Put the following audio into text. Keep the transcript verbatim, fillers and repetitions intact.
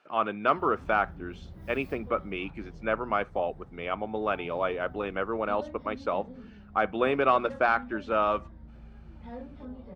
on a number of factors, anything but me, because it's never my fault with me. I'm a millennial. I, I blame everyone else but myself. I blame it on the factors of